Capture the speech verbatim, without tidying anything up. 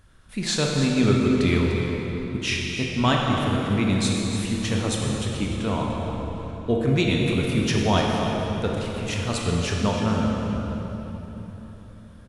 If he certainly knew a good deal, which it might be for the convenience of the future husband to keep dark, or convenient for the future wife that the future husband should not know.